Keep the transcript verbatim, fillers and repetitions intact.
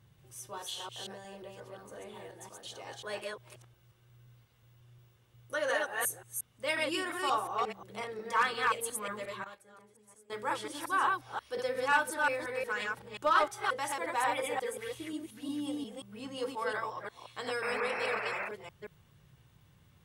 swatched a million different ones that I haven't swatched yet. Like, it, look at that. They're beautiful and dying out. It's like their palettes and their brushes as well. But their palettes are very hard to find. But the best part about it is that they're really, really, really affordable. And they're great made organic.